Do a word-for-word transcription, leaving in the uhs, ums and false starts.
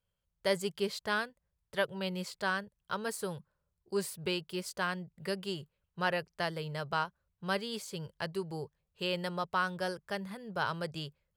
Tajikistan, Turkmenistan ꯑꯃꯁꯨꯡ ꯎꯖꯕꯦꯀꯤꯁꯇꯥꯟꯒꯒꯤ ꯃꯔꯛꯇ ꯂꯩꯅꯕ ꯃꯔꯤꯁꯤꯡ ꯑꯗꯨꯕꯨ ꯍꯦꯟꯅ ꯃꯄꯥꯡꯒꯜ ꯀꯟꯍꯟꯕ ꯑꯃꯗꯤ